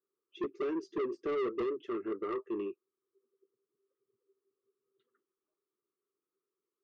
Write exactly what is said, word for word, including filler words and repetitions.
She plans to install a bench on her balcony.